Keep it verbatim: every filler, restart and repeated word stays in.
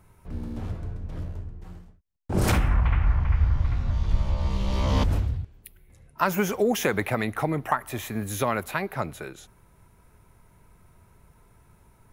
As was also becoming common practice in the design of tank hunters,